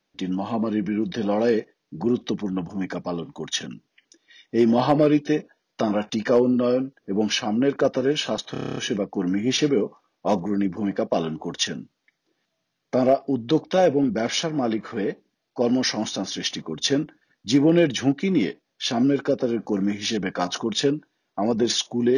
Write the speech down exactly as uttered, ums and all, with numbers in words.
Covid nineteen মহামারীর বিরুদ্ধে লড়াইয়ে গুরুত্বপূর্ণ ভূমিকা পালন করছেন। এই মহামারীতে তাঁরা টিকা উন্নয়ন এবং সামনের কাতারের স্বাস্থ্যসেবা কর্মী হিসেবেও অগ্রণী ভূমিকা পালন করছেন। তাঁরা উদ্যোক্তা এবং ব্যবসার মালিক হয়ে কর্মসংস্থান সৃষ্টি করছেন, জীবনের ঝুঁকি নিয়ে সামনের কাতারের কর্মী হিসেবে কাজ করছেন, আমাদের স্কুলে